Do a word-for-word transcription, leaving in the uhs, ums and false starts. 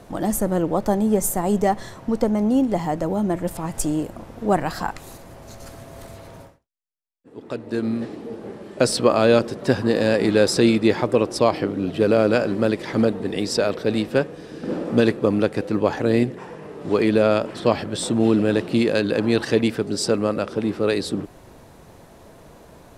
المناسبة الوطنية السعيدة متمنين لها دوام الرفعة والرخاء. أقدم أسمى آيات التهنئة إلى سيدي حضرة صاحب الجلالة الملك حمد بن عيسى آل خليفة ملك مملكة البحرين، وإلى صاحب السمو الملكي الأمير خليفة بن سلمان آل خليفة رئيس